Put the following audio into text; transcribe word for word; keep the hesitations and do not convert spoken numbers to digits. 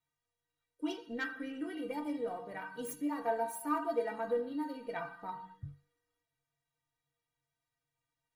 Qui nacque in lui l'idea dell'opera, ispirata alla statua della Madonnina del Grappa.